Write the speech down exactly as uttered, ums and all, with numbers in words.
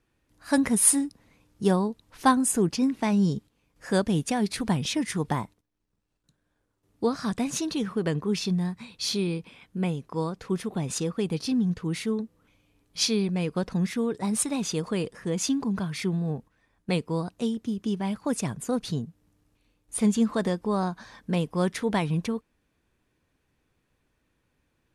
亨克斯由方素珍翻译，河北教育出版社出版。我好担心这个绘本故事呢，是美国图书馆协会的知名图书，是美国童书蓝丝带协会核心公告书目，美国 A B B Y 获奖作品，曾经获得过美国出版人周